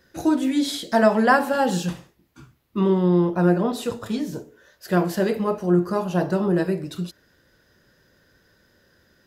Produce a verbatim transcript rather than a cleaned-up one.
Produit, alors lavage, mon, à ma grande surprise, parce que alors, vous savez que moi pour le corps j'adore me laver avec des trucs